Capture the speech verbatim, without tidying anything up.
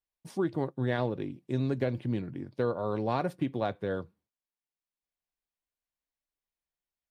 frequent reality in the gun community. There are a lot of people out there